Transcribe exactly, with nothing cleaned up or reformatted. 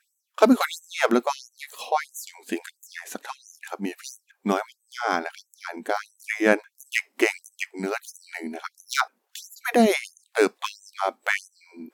เขาเป็นคนที่เงียบแล้วก็ไม่ค่อยสูงสิงกับใครสักเท่าไหร่นะครับมีน้อยมากๆนะครับผ่านการเรียนเก่งๆเก่งเนื้อหนึ่งนะครับไม่ได้เติบโตมาเป็น